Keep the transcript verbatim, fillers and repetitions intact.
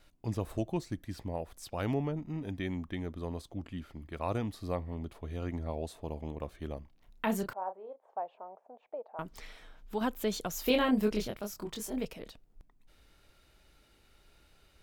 Unser Fokus liegt diesmal auf zwei Momenten, in denen Dinge besonders gut liefen, gerade im Zusammenhang mit vorherigen Herausforderungen oder Fehlern. Also quasi zwei Chancen später. Wo hat sich aus Fehlern wirklich etwas Gutes entwickelt?